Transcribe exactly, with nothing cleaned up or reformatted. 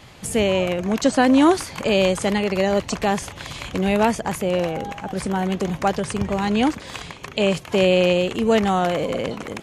Hace muchos años eh, se han agregado chicas nuevas, hace aproximadamente unos cuatro o cinco años. Este, y bueno, eh,